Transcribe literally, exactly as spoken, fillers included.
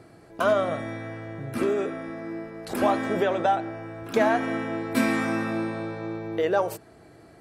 un, deux, trois, coups vers le bas, quatre. Et là, on fait